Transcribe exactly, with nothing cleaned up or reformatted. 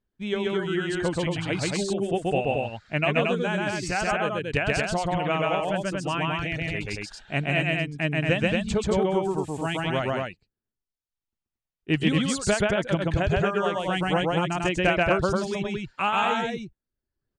the over years coaching high school football, and other than that, he sat at a desk talking about offensive line pancakes, and, and, and, and, and then took over for Frank Reich. If you, if you expect, expect a competitor like Frank Reich not to take that personally, I